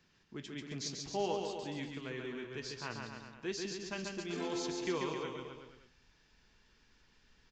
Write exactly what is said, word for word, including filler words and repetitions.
which we can support the ukulele with this hand. This is, tends to be more secure.